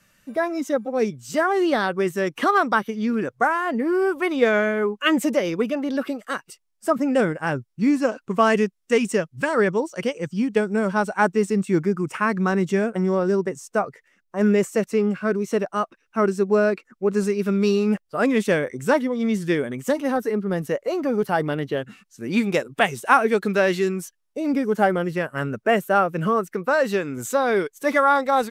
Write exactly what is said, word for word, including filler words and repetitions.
Gang, it's your boy Joey the Ad Wizard coming back at you with a brand new video. And today we're going to be looking at something known as user-provided data variables. Okay, if you don't know how to add this into your Google Tag Manager and you're a little bit stuck in this setting, how do we set it up? How does it work? What does it even mean? So I'm going to show exactly what you need to do and exactly how to implement it in Google Tag Manager so that you can get the best out of your conversions in Google Tag Manager and the best out of enhanced conversions. So stick around, guys.